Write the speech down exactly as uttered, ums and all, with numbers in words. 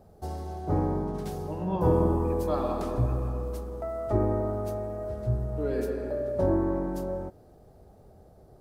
哦，明白了。对。